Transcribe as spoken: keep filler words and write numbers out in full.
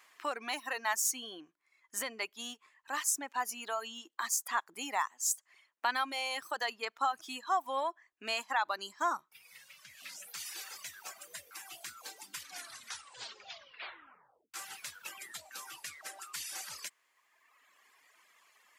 پرمهر نسیم. زندگی رسم پذیرایی از تقدیر است. به نام خدای پاکی ها و مهربانی ها.